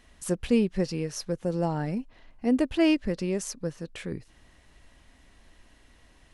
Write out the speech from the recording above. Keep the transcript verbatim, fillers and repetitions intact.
The plea piteous with the lie, and the plea piteous with the truth.